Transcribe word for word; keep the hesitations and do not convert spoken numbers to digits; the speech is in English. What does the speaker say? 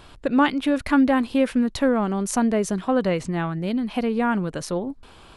But mightn't you have come down here from the Turon on Sundays and holidays now and then and had a yarn with us all?